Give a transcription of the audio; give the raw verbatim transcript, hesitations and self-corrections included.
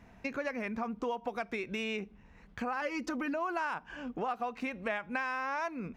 นี่เขายังเห็นทำตัวปกติดีใครจะไปรู้ล่ะว่าเขาคิดแบบนั้น